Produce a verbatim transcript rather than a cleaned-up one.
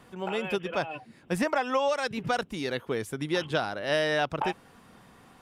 Il momento eh, di pa- Mi sembra l'ora di partire questa, di viaggiare. È a partire...